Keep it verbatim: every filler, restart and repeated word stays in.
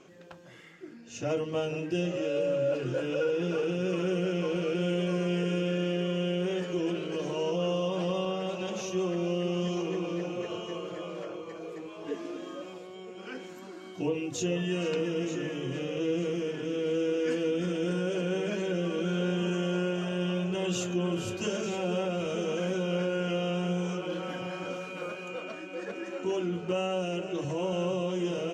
şرمنده گلها نشد غنچه نشکفته گلبرگ‌های